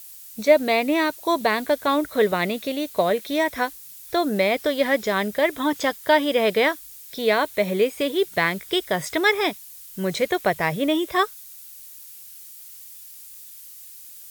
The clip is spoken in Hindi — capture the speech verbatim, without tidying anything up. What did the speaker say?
जब मैंने आपको बैंक अकाउंट खुलवाने के लिए कॉल किया था, तो मैं तो यह जानकर भौंचक्का ही रह गया कि आप पहले से ही बैंक के कस्टमर हैं। मुझे तो पता ही नहीं था।